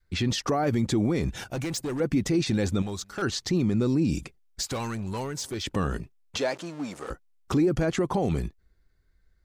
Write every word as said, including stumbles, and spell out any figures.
striving to win against their reputation as the most cursed team in the league. Starring Lawrence Fishburne, Jackie Weaver, Cleopatra Coleman,